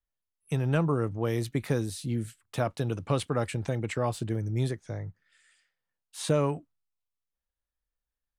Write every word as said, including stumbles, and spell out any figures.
in a number of ways because you've tapped into the post-production thing, but you're also doing the music thing. So